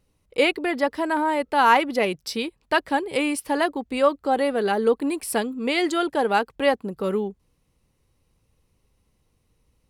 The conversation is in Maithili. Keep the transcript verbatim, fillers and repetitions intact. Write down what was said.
एक बेर जखन अहाँ एतय आबि जाइत छी तखन एहि स्थलक उपयोग करयवला लोकनिक सङ्ग मेल जोल करबाक प्रयत्न करू।